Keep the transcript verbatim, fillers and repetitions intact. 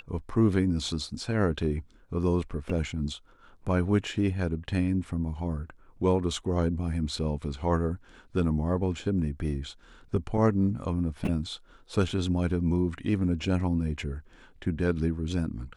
of proving the sincerity of those professions by which he had obtained from a heart, well described by himself as harder than a marble chimney-piece, the pardon of an offense such as might have moved even a gentle nature to deadly resentment.